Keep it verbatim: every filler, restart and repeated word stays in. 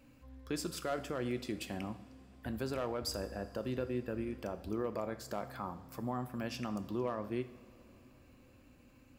Please subscribe to our YouTube channel and visit our website at w w w dot blue robotics dot com for more information on the Blue R O V